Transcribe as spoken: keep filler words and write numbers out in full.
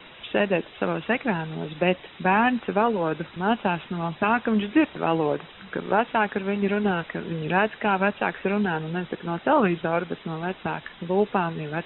sēdēt savos ekrānos, bet bērns valodu mācās no tā, ka viņš dzird valodu, ka vecāki ar viņu runā, ka viņi redz, kā vecāks runā, nu nevis no televizora, bet no vecāka lūpām, ja